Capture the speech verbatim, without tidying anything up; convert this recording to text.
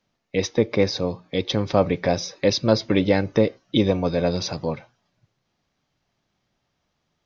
Este queso, hecho en fábricas, es más brillante y de moderado sabor.